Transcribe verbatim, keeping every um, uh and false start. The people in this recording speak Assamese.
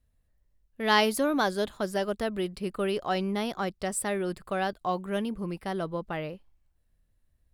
ৰাইজৰ মাজত সজাগতা বৃদ্ধি কৰি অন্যায় অত্যাচাৰ ৰোধ কৰাত অগ্ৰণী ভূমিকা লব পাৰে